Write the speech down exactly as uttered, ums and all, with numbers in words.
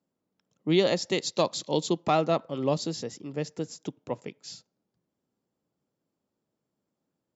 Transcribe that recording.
Real estate stocks also piled up on losses as investors took profits.